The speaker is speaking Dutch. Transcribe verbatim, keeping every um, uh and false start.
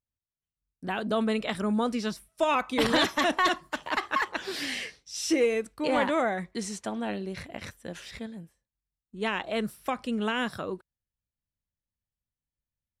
Nou, dan ben ik echt romantisch als fuck, jongen. Shit, kom ja, maar door. Dus de standaarden liggen echt uh, verschillend. Ja, en fucking laag ook.